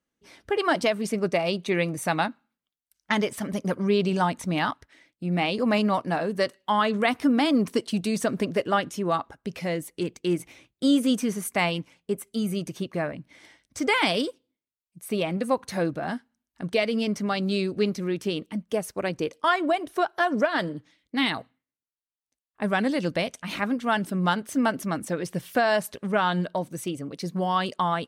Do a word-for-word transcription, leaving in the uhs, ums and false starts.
pretty much every single day during the summer. And it's something that really lights me up. You may or may not know that I recommend that you do something that lights you up because it is easy to sustain. It's easy to keep going. Today, it's the end of October. I'm getting into my new winter routine. And guess what I did? I went for a run. Now, I run a little bit. I haven't run for months and months and months. So it was the first run of the season, which is why I